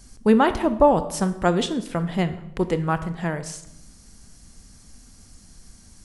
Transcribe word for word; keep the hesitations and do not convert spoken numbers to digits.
We might have bought some provisions from him, put in Martin Harris.